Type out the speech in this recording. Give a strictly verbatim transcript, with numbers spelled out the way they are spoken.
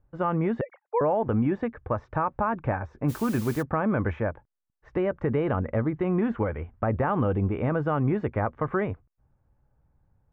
Amazon Music, or all the music plus top podcasts included with your Prime membership. Stay up to date on everything newsworthy by downloading the Amazon Music app for free.